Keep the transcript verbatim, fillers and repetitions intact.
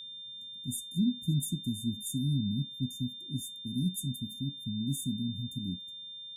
Das Grundprinzip der sozialen Marktwirtschaft ist bereits im Vertrag von Lissabon hinterlegt.